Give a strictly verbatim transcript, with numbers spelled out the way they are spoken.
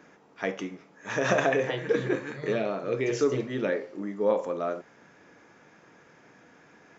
hiking. hiking. Mm, yeah. Okay. So maybe like we go out for lunch.